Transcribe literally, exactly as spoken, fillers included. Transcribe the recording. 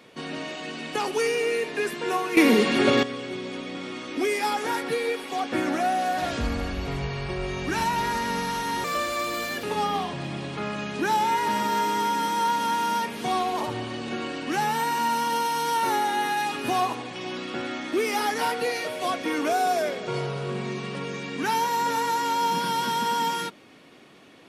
The wind is blowing. We are ready for the rain. Rain fall. Rain fall. Rain fall. We are ready for the rain.